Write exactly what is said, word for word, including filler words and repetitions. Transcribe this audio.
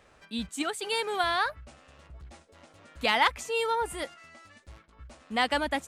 一押しゲームはギャラクシーウォーズ。仲間たち